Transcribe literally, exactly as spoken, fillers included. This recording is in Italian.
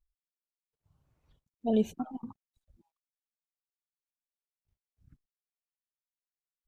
California.